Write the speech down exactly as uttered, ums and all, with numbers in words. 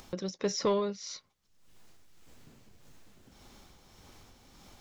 outras pessoas.